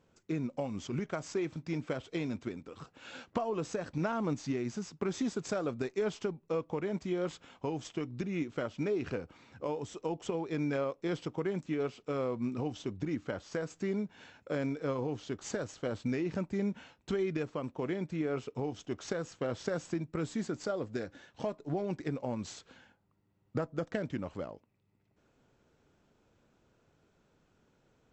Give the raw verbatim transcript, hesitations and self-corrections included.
in ons. Lucas zeventien vers eenentwintig. Paulus zegt namens Jezus precies hetzelfde. Eerste uh, Korintiërs hoofdstuk drie vers negen. O, ook zo in uh, Eerste Korintiërs um, hoofdstuk drie vers zestien en uh, hoofdstuk zes vers negentien. Tweede van Korintiërs hoofdstuk zes vers zestien. Precies hetzelfde. God woont in ons. Dat, dat kent u nog wel.